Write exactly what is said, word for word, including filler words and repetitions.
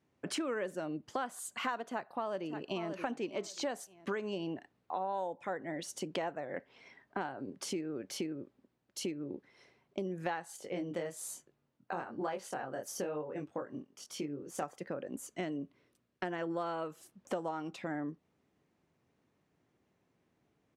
tourism plus habitat quality, habitat and quality hunting. And, it's just and, bringing all partners together um, to to to invest in this um, lifestyle that's so important to South Dakotans. And and I love the long-term